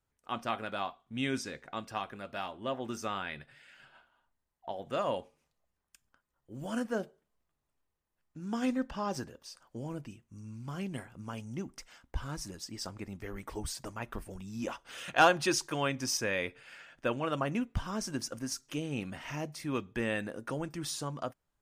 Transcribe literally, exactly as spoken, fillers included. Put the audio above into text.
I'm talking about music. I'm talking about level design. Although, one of the minor positives, one of the minor, minute positives, yes, I'm getting very close to the microphone, yeah. I'm just going to say that one of the minute positives of this game had to have been going through some of